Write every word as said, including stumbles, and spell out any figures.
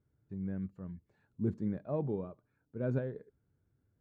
them from lifting the elbow up. But as I